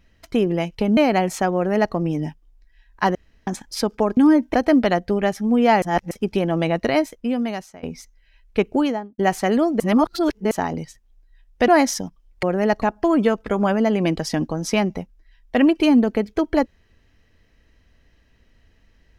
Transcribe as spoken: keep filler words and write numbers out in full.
que genera el sabor de la comida. Además, soporta a temperaturas muy altas y tiene omega tres y omega seis, que cuidan la salud de sales. Pero eso, el sabor del capullo promueve la alimentación consciente, permitiendo que tu platillo